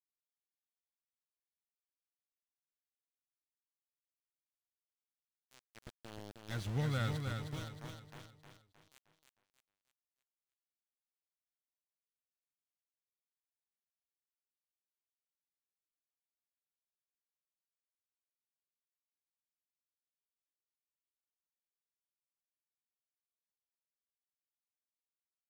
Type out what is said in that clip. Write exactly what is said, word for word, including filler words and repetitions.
as well as, well as, well as